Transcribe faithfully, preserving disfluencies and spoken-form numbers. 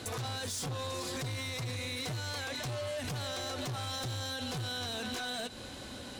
शुक्रिया